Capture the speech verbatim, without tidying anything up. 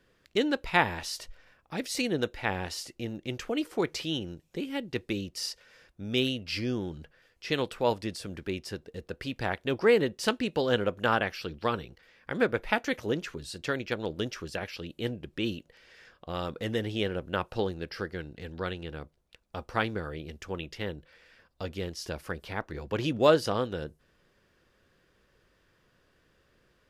In the past, I've seen in the past, in, in twenty fourteen, they had debates May, June. Channel twelve did some debates at, at the P PAC. Now, granted, some people ended up not actually running. I remember Patrick Lynch was, Attorney General Lynch was actually in debate, um, and then he ended up not pulling the trigger and, and running in a, a primary in twenty ten against uh, Frank Caprio. But he was on the